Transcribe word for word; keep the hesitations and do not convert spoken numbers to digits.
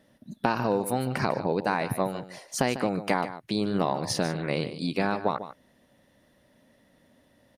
八號風球好大風，西貢甲邊朗上嚟，而家橫